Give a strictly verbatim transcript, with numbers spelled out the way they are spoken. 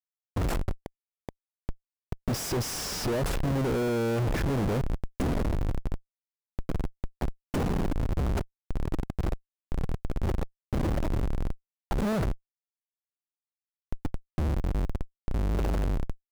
ist das sehr viel äh, schwieriger. Ah.